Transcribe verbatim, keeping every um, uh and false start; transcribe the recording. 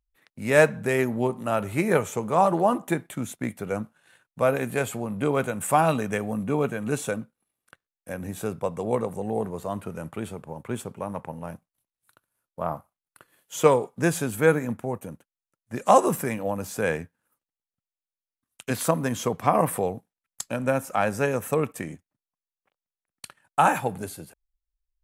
yet they would not hear. So God wanted to speak to them, but it just wouldn't do it. And finally, they wouldn't do it and listen. And he says, but the word of the Lord was unto them, precept upon precept, line upon line. Wow. So this is very important. The other thing I want to say is something so powerful, and that's Isaiah thirty. I hope this is